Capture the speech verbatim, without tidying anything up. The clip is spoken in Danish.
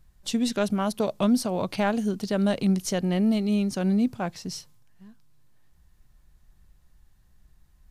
Typisk også meget stor omsorg og kærlighed, det der med at invitere den anden ind i ens onanipraksis. Ja.